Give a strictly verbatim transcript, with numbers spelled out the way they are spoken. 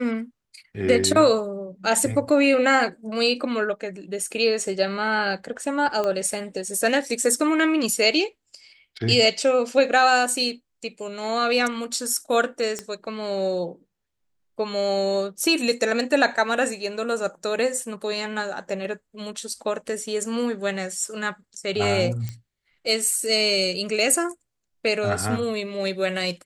Mm. De Eh, hecho, hace sí. poco vi una muy como lo que describe, se llama, creo que se llama Adolescentes. Está en Netflix, es como una miniserie y Sí. de hecho fue grabada así, tipo, no había muchos cortes, fue como, como, sí, literalmente la cámara siguiendo a los actores, no podían a- a tener muchos cortes y es muy buena, es una serie, Ah, es eh, inglesa, pero es ajá. muy, muy buena y